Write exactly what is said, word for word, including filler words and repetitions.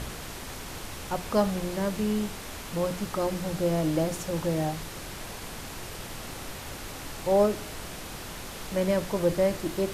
आपका मिलना भी बहुत ही कम हो गया, लेस हो गया। और मैंने आपको बताया कि एक